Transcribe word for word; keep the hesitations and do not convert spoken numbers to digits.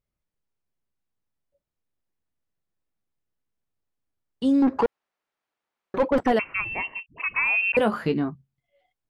Inco- Tampoco está el hidrógeno.